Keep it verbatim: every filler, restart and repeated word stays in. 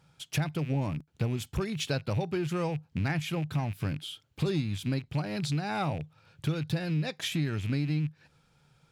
chapter one, that was preached at the Hope Israel National Conference. Please make plans now to attend next year's meeting.